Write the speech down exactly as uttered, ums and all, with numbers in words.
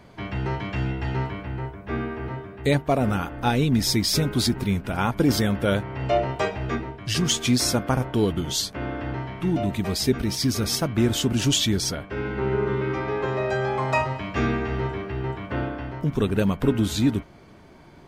É Paraná A M seiscentos e trinta apresenta Justiça para Todos. Tudo o que você precisa saber sobre justiça. Um programa produzido